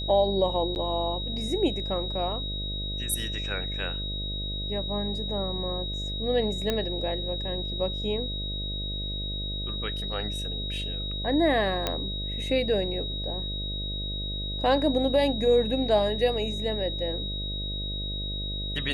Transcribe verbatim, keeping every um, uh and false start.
Allah Allah. Bu dizi miydi kanka? Diziydi kanka. Yabancı damat. Bunu ben izlemedim galiba kanki. Bakayım. Dur bakayım hangi seneymiş ya. Anam. Şu şey de oynuyor burada. Kanka bunu ben gördüm daha önce ama izlemedim.